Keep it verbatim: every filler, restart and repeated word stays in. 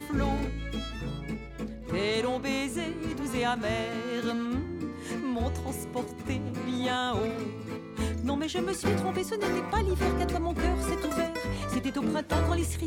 Tes longs baisers doux et amers m'ont transporté bien haut. Non mais je me suis trompée, ce n'était pas l'hiver qu'à toi mon cœur s'est ouvert. C'était au printemps quand les cerises